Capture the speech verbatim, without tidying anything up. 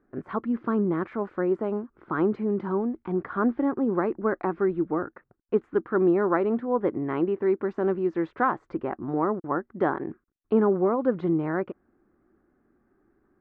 help you find natural phrasing, fine-tune tone, and confidently write wherever you work. It's the premier writing tool that ninety-three percent of users trust to get more work done. In a world of generic